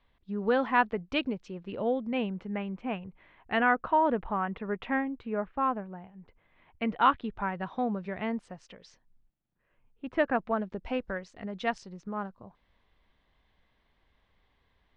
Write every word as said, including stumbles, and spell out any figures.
You will have the dignity of the old name to maintain, and are called upon to return to your fatherland, and occupy the home of your ancestors." He took up one of the papers and adjusted his monocle.